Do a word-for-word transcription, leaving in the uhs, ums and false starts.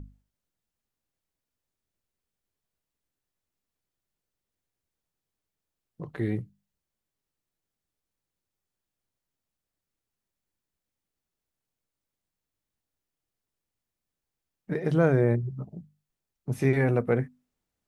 Ok. Es la de... Sí, a la pared.